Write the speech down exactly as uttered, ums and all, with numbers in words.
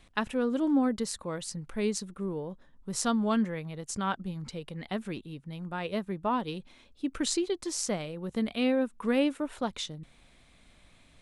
After a little more discourse in praise of gruel, with some wondering at its not being taken every evening by everybody, he proceeded to say, with an air of grave reflection,